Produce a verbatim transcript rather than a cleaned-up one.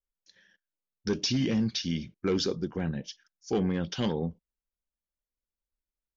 The T N T blows up the granite, forming a tunnel.